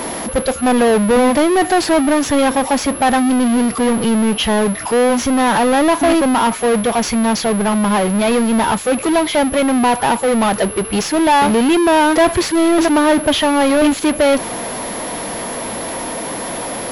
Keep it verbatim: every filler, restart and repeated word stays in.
putok na lobo. Time na to, sobrang saya ko kasi parang hinihil ko yung inner child ko. Kasi naaalala ko, hindi ko ma-afford to kasi nga sobrang mahal niya. Yung ina-afford ko lang syempre nung bata ako, yung mga tagpipiso lang, lilima. Tapos ngayon, mahal pa siya ngayon, fifty pesos.